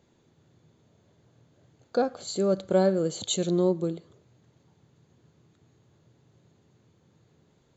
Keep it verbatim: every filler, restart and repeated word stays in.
как все отправилось в чернобыль